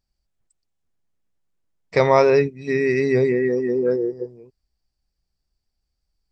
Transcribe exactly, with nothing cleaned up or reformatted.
كم عدد